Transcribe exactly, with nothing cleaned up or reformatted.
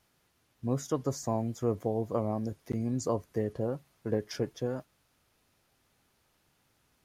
Most of the songs revolve around the themes of theatre, literature.